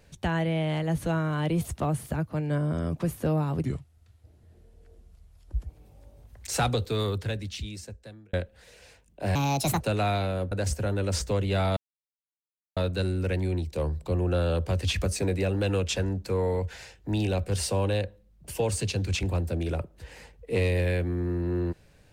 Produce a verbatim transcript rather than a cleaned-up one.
ascoltare la sua risposta con uh, questo audio. Sabato tredici settembre eh, c'è stata la palestra nella storia del Regno Unito, con una partecipazione di almeno centomila persone, forse centocinquantamila. E,